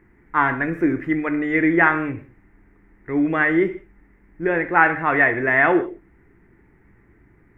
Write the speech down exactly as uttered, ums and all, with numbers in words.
อ่านหนังสือพิมพ์วันนี้หรือยังรู้ไหมเรื่องกลายเป็นข่าวใหญ่ไปแล้ว